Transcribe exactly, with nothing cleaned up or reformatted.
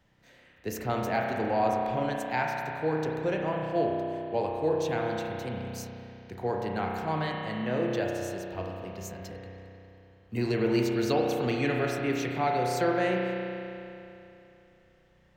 This comes after the law's opponents asked the court to put it on hold while a court challenge continues. The court did not comment, and no justices publicly dissented. Newly released results from a University of Chicago survey